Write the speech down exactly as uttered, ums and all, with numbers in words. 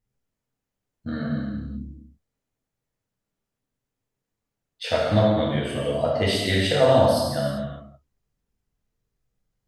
Hmm. Çakmak mı diyorsun o zaman? Ateş diye bir şey alamazsın yanına.